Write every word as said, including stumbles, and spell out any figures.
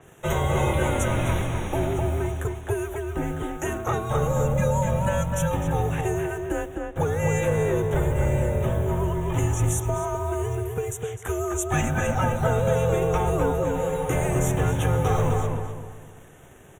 Cause baby, I love, baby, I love, it's not your